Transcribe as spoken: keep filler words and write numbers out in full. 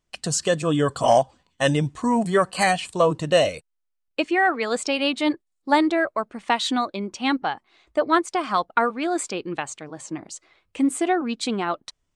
to schedule your call and improve your cash flow today. If you're a real estate agent, lender, or professional in Tampa that wants to help our real estate investor listeners, consider reaching out